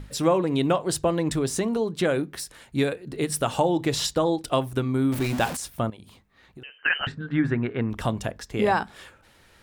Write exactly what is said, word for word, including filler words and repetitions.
It's rolling. You're not responding to a single jokes. You're, it's the whole gestalt of the movie that's funny. Using it in context here. Yeah.